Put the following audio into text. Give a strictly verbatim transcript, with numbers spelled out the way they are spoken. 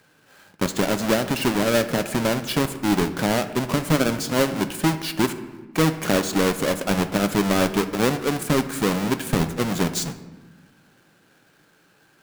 dass der asiatische Wirecard-Finanzchef Udo K. im Konferenzraum mit Filzstift Geldkreisläufe auf eine Tafel malte rund um Fake-Firmen mit Fake-Umsätzen.